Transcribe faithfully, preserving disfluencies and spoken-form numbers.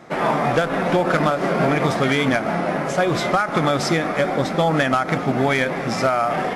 Da tokrat Slovenija, saj v startu imajo vsi osnovne enake pogoje za